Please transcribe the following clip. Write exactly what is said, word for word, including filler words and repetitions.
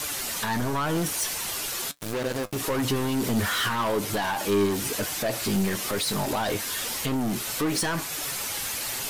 analyze what other people are doing and how that is affecting your personal life. And for example,